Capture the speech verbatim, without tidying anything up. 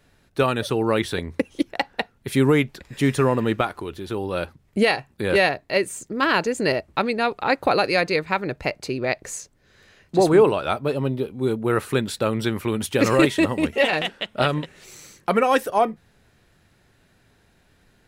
dinosaur racing. Yeah. If you read Deuteronomy backwards, it's all there. Yeah, yeah, yeah. It's mad, isn't it? I mean, I, I quite like the idea of having a pet T-Rex. Just well, we all like that, but I mean, we're, we're a Flintstones influenced generation, aren't we? Yeah. Um, I mean, I th- I'm.